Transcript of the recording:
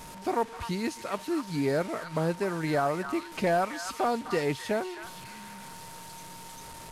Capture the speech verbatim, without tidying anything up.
Philanthropist of the Year by the Reality Cares Foundation.